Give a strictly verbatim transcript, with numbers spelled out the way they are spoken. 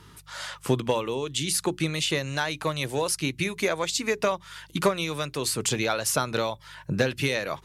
futbolu. Dziś skupimy się na ikonie włoskiej piłki, a właściwie to ikonie Juventusu, czyli Alessandro Del Piero.